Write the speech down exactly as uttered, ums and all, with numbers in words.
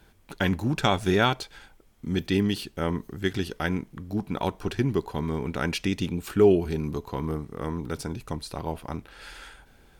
ein guter Wert, mit dem ich ähm, wirklich einen guten Output hinbekomme und einen stetigen Flow hinbekomme. Ähm, letztendlich kommt es darauf an.